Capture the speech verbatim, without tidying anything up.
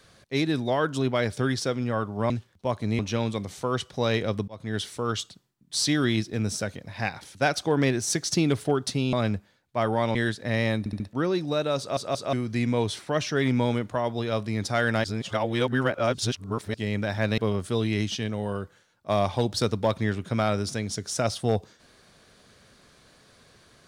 aided largely by a thirty-seven-yard run. Buccaneers Jones on the first play of the Buccaneers' first series in the second half. That score made it sixteen to fourteen by Ronald Mears and really led us, us, us up to the most frustrating moment probably of the entire night. We were at a game that had no affiliation or uh, hopes that the Buccaneers would come out of this thing successful.